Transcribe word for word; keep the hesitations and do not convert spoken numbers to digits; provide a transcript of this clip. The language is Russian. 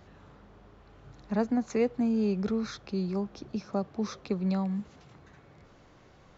разноцветные игрушки елки и хлопушки в нем